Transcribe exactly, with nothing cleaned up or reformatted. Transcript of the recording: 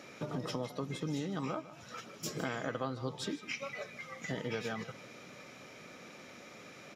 সমস্ত কিছু নিয়েই আমরা অ্যাডভান্স হচ্ছি এইভাবে আমরা